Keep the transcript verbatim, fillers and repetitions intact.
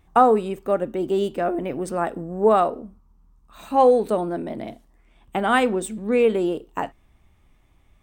oh, you've got a big ego. And it was like, whoa, hold on a minute. And I was really at